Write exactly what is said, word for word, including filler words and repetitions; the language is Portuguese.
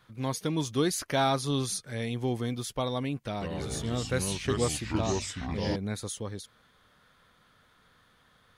Nós temos dois casos é, envolvendo os parlamentares. Ah, o senhor até chegou a citar, chegou a citar. É, nessa sua resposta.